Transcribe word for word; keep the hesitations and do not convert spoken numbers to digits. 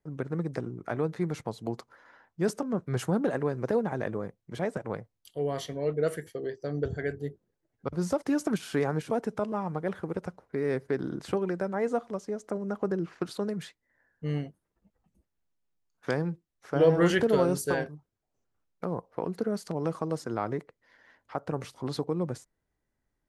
البرنامج ده الالوان فيه مش مظبوطه. يا اسطى م- مش مهم الالوان، ما تقول على الالوان، مش عايز الوان. هو عشان هو جرافيك فبيهتم بالحاجات دي. ما بالظبط يا اسطى، مش يعني مش وقت تطلع مجال خبرتك في في الشغل ده، انا عايز اخلص يا اسطى وناخد الفلوس ونمشي. امم. فاهم؟ اللي هو فقلت بروجكت له يا اسطى وانساه. والله. اه فقلت له يا اسطى والله خلص اللي عليك، حتى لو مش هتخلصه كله، بس